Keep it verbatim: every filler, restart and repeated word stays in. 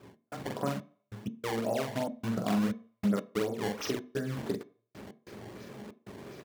Consequently, nearly all homes on the island are built with cistern pits.